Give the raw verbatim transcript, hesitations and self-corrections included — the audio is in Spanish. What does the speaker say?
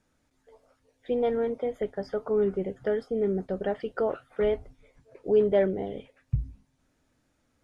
Finalmente se casó con el director cinematográfico Fred Windermere.